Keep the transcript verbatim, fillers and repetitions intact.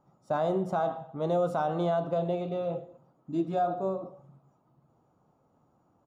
sign साठ मैंने वो सारणी याद करने के लिए दी थी आपको,